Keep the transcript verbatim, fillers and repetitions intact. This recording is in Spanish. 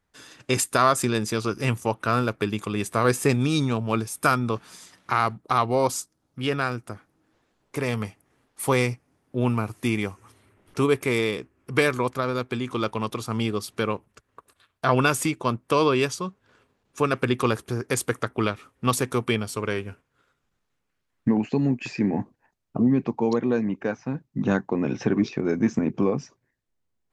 Estaba silencioso, enfocado en la película y estaba ese niño molestando a, a voz bien alta. Créeme, fue un martirio. Tuve que verlo otra vez la película con otros amigos, pero aún así, con todo y eso, fue una película espe- espectacular. No sé qué opinas sobre ello. Me gustó muchísimo. A mí me tocó verla en mi casa, ya con el servicio de Disney Plus,